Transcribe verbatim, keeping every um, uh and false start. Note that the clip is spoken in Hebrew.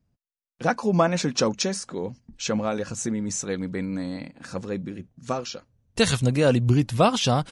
רק רומניה של צ'אוצ'סקו שמרה על יחסים עם ישראל מבין uh, חברי ברית ורשה. תכף נגיע לברית ורשה,